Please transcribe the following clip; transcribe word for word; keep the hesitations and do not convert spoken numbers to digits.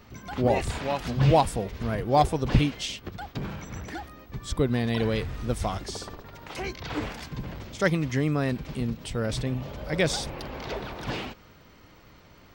Waffle. Waffle. Waffle. Right. Waffle the peach. Squidman eight oh eight the fox. Striking to Dreamland. Interesting. I guess